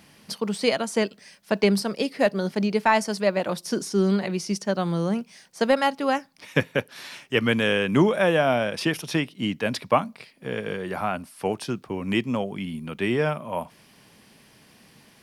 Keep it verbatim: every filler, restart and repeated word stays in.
introducere dig selv for dem, som ikke hørte med, fordi det er faktisk også ved at være et års tid siden, at vi sidst havde dig med, ikke? Så hvem er det, du er? Jamen, øh, nu er jeg chefstrateg i Danske Bank. Jeg har en fortid på nitten år i Nordea, og